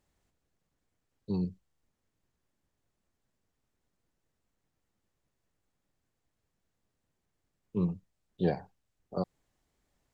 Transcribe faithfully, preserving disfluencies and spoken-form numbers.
Ừ. Ừ. Dạ.